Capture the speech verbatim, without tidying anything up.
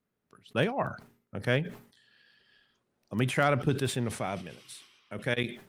They are. Okay. Let me try to put this into five minutes. Okay.